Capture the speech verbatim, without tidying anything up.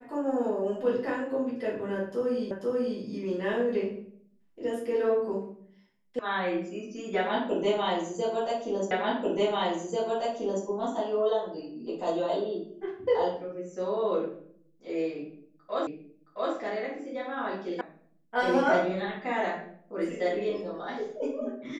como un volcán con bicarbonato y, y vinagre. Miras qué loco. Mae, sí, sí, ya me acordé, mae. Sí se acuerda que la, ya me acordé, mae. Sí se acuerda que la espuma salió volando y le cayó al, al profesor eh, Os- Oscar, era que se llamaba, el que le, que le Ajá, cayó en la cara por estar sí. riendo, mae.